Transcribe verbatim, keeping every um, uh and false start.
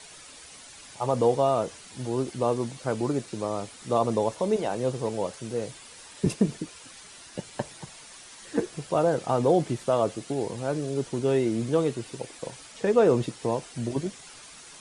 아마 너가 모르 나도 잘 모르겠지만 너 아마 너가 서민이 아니어서 그런 것 같은데 족발은 아 너무 비싸가지고 한 이거 도저히 인정해 줄 수가 없어. 최고의 음식 조합 모두